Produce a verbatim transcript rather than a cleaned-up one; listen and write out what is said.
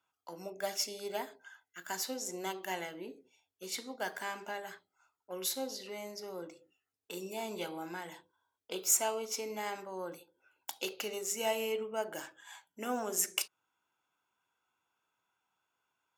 omugga Kiyira, akasozi Nnaggalabi, ekibuga Kampala, olusozi lw'Enzooli, ennyanja Wamala, ekisaawe ky'e Namboole, ekkereziya y'e Lubaga n'omuzikiti